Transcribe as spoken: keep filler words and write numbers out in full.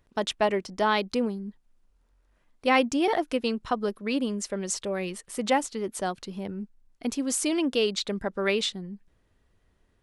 much better to die doing. The idea of giving public readings from his stories suggested itself to him, and he was soon engaged in preparation.